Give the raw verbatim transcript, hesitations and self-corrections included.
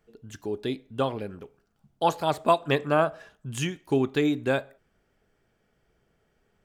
du côté d'Orlando. On se transporte maintenant du côté de